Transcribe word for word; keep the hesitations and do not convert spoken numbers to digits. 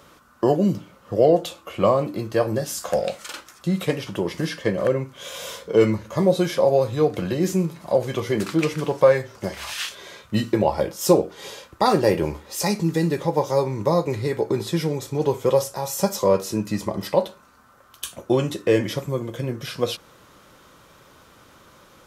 Earnhardt Clan in der Nesca. Die kenne ich natürlich nicht, keine Ahnung. Ähm, kann man sich aber hier belesen. Auch wieder schöne Bilder mit dabei. Naja, wie immer halt. So, Bauleitung, Seitenwände, Kofferraum, Wagenheber und Sicherungsmotor für das Ersatzrad sind diesmal am Start. Und ähm, ich hoffe mal, wir können ein bisschen was...